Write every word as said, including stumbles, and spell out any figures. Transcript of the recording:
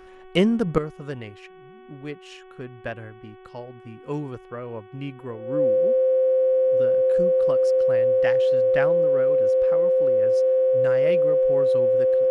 In The Birth of a Nation, which could better be called the overthrow of Negro rule, the Ku Klux Klan dashes down the road as powerfully as Niagara pours over the cliff.